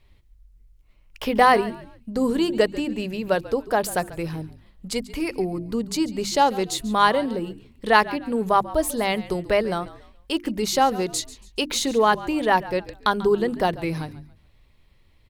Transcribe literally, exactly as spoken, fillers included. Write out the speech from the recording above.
ਖਿਡਾਰੀ ਦੂਹਰੀ ਗਤੀ ਦੀ ਵੀ ਵਰਤੋਂ ਕਰ ਸਕਦੇ ਹਨ, ਜਿੱਥੇ ਉਹ ਦੂਜੀ ਦਿਸ਼ਾ ਵਿੱਚ ਮਾਰਨ ਲਈ ਰੈਕੇਟ ਨੂੰ ਵਾਪਸ ਲੈਣ ਤੋਂ ਪਹਿਲਾਂ ਇੱਕ ਦਿਸ਼ਾ ਵਿੱਚ ਇੱਕ ਸ਼ੁਰੂਆਤੀ ਰੈਕੇਟ ਅੰਦੋਲਨ ਕਰਦੇ ਹਨ।